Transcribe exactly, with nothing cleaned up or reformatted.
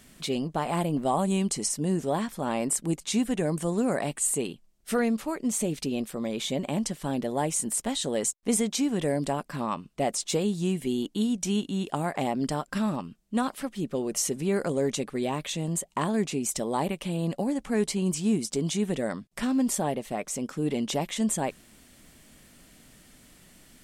by adding volume to smooth laugh lines with Juvederm Volure X C. For important safety information and to find a licensed specialist, visit Juvederm dot com. That's J U V E D E R M dot com. Not for people with severe allergic reactions, allergies to lidocaine, or the proteins used in Juvederm. Common side effects include injection site...